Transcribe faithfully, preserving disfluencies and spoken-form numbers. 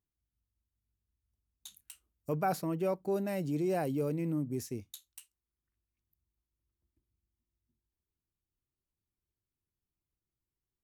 Ọbásanjọ́ kó Nàìjíríà yọ nínú gbèsè.